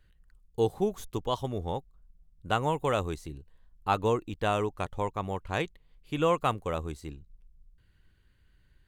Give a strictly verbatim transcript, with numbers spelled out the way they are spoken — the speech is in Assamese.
অশোক স্তূপাসমূহক ডাঙৰ কৰা হৈছিল, আগৰ ইটা আৰু কাঠৰ কামৰ ঠাইত শিলৰ কাম কৰা হৈছিল।